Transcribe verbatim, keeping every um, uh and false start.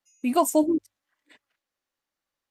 이거 소